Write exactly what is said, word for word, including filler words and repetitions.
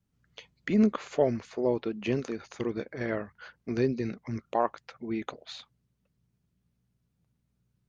Pink foam floated gently through the air, landing on parked vehicles.